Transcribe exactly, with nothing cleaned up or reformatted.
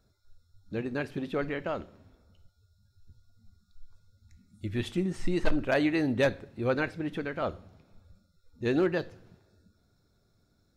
That is not spirituality at all. If you still see some tragedy in death, you are not spiritual at all. There is no death.